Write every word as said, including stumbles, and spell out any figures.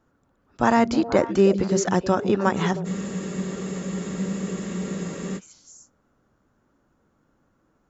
But I did that day because I thought it might have